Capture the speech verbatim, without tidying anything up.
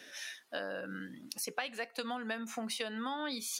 Euh, c'est pas exactement le même fonctionnement. Ici,